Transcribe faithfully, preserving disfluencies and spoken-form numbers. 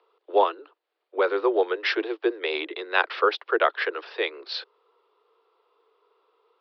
one. Whether the woman should have been made in that first production of things.